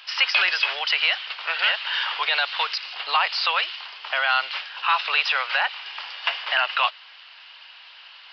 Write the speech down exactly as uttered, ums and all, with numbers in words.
Six litres of water here. Mm-hmm. Yeah. We're going to put light soy, around half a litre of that. And I've got